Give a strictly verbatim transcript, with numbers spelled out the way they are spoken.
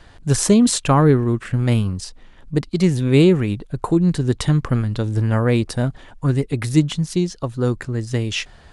The same story route remains, but it is varied according to the temperament of the narrator or the exigencies of localization.